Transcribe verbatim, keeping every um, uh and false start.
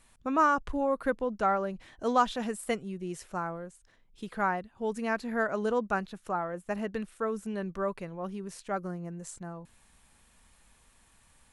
"Mamma, poor crippled darling, Elisha has sent you these flowers," he cried, holding out to her a little bunch of flowers that had been frozen and broken while he was struggling in the snow.